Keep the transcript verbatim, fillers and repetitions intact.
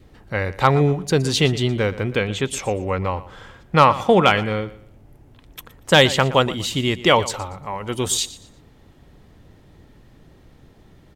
呃贪污、政治现金的等等一些丑闻哦。那后来呢，在相关的一系列调查哦，叫做